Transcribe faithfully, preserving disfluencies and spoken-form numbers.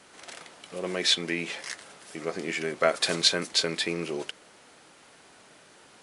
A lot of Mason bee people, I think usually about ten centimes or